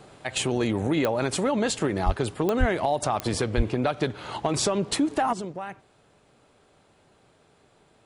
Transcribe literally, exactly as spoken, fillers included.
actually real, and it's a real mystery now because preliminary autopsies have been conducted on some two thousand black